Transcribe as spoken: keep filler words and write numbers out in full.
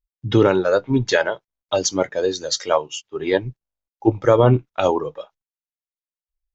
Durant l'Edat Mitjana, els mercaders d'esclaus d'Orient compraven a Europa.